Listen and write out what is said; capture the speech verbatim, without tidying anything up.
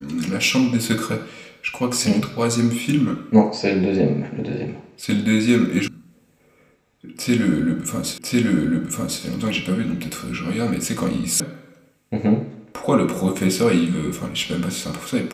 La Chambre des Secrets. Je crois que c'est le troisième film. Non, c'est le deuxième. Le deuxième. C'est le deuxième. Et je... Tu sais, le, le, enfin, le, le, enfin, ça fait longtemps que j'ai pas vu, donc peut-être que je regarde, mais tu sais, quand il... Mm-hmm. Pourquoi le professeur, il veut... Enfin, je sais même pas si c'est un professeur, il